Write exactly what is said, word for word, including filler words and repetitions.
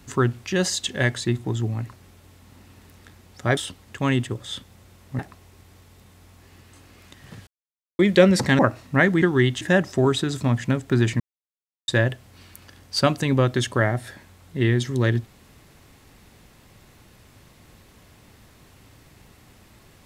for just x equals one. five, twenty joules. We've done this kind of, right? We reach, we've had force as a function of position. Said something about this graph is related